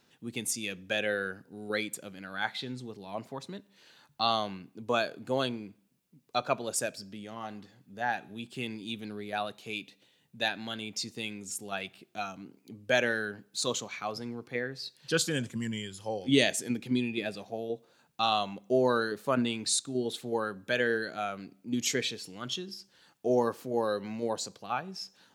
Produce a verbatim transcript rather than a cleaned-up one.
we can see a better rate of interactions with law enforcement. Um, but going a couple of steps beyond that, we can even reallocate that money to things like um, better social housing repairs. Just in the community as a whole. Yes, in the community as a whole. Um, or funding schools for better um, nutritious lunches or for more supplies.